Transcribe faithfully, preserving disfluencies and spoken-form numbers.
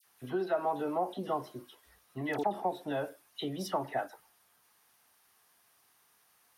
Deux amendements identiques, numéros cent trente-neuf et huit cent quatre.